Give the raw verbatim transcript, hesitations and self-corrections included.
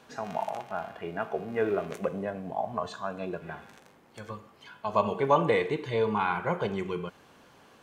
sau mổ, và thì nó cũng như là một bệnh nhân mổ nội soi ngay lần đầu. Dạ vâng. Và một cái vấn đề tiếp theo mà rất là nhiều người bệnh